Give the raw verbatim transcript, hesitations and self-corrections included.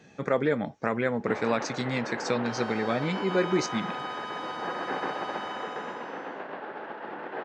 проблему, проблему профилактики неинфекционных заболеваний и борьбы с ними.